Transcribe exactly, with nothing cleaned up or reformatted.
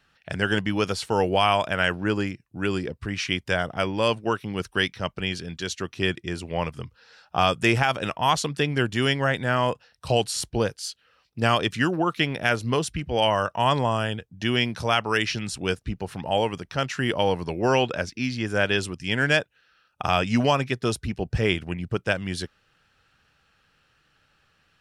and they're going to be with us for a while, and I really, really appreciate that. I love working with great companies, and DistroKid is one of them. Uh, they have an awesome thing they're doing right now called Splits. Now, if you're working, as most people are, online, doing collaborations with people from all over the country, all over the world, as easy as that is with the internet, uh, you want to get those people paid when you put that music